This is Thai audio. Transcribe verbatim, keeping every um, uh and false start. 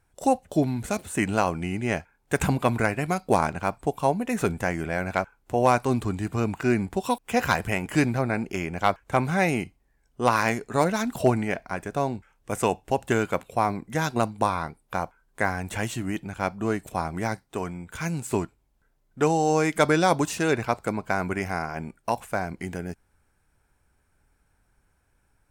ควบคุมทรัพย์สินเหล่านี้เนี่ยจะทำกำไรได้มากกว่านะครับพวกเขาไม่ได้สนใจอยู่แล้วนะครับเพราะว่าต้นทุนที่เพิ่มขึ้นพวกเขาแค่ขายแพงขึ้นเท่านั้นเองนะครับทำให้หลายร้อยล้านคนเนี่ยอาจจะต้องประสบพบเจอกับความยากลำบากกับการใช้ชีวิตนะครับด้วยความยากจนขั้นสุดโดยกาเบล่าบูชเชอร์นะครับกรรมการบริหาร Oxfam International